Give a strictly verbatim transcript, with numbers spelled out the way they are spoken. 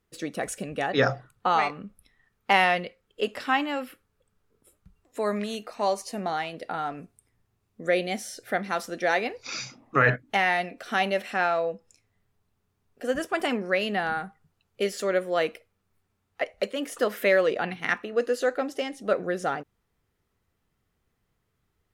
mystery text can get. Yeah. Um, right. And it kind of, for me, calls to mind um, Rhaenys from House of the Dragon. Right. And kind of how, because at this point in time, Rhaena is sort of like, I, I think still fairly unhappy with the circumstance, but resigned.